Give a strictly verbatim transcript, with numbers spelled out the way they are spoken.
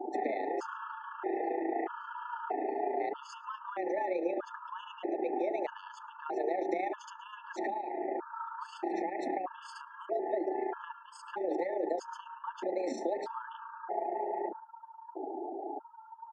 Andretti, he was complaining at the beginning of this, and there's damage to his car. The track's probably good, but comes down, it doesn't take much for these slicks.